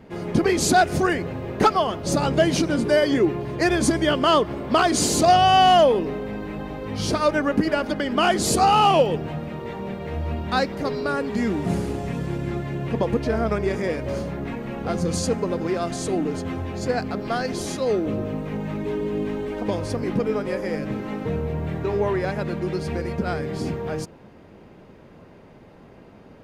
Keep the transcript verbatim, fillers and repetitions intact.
to be set free. Come on, salvation is near you. It is in your mouth. My soul, shout it, repeat after me. My soul, I command you. Come on, put your hand on your head as a symbol of where our soul is. Say, my soul. Come on, some of you put it on your head. Don't worry, I had to do this many times. I